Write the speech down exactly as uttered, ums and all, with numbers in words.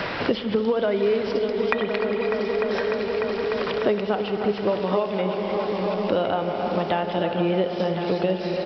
This is the wood I used. I think it's actually a piece of old mahogany, but um, my dad said I could use it, so it's all good.